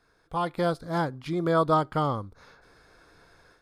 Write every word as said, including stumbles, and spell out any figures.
podcast at gmail dot com.